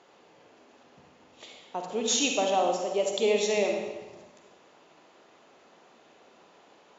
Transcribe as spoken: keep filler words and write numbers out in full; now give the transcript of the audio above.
Отключи, пожалуйста, детский режим.